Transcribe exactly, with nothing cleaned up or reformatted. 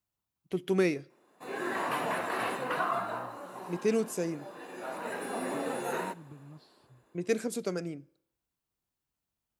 تلتمية. ميتين وتسعين. ميتين وخمسة وتمانين.